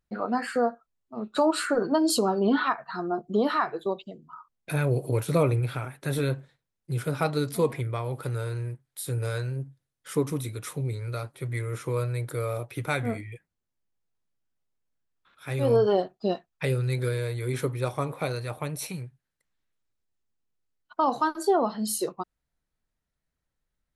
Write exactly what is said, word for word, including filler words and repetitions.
没有，那是呃中式。那你喜欢林海他们林海的作品吗？哎，我我知道林海，但是你说他的作品吧，我可能只能说出几个出名的，就比如说那个《琵琶嗯，语》，还有对对对对。还有那个有一首比较欢快的叫《欢庆》。哦，《欢庆》我很喜欢。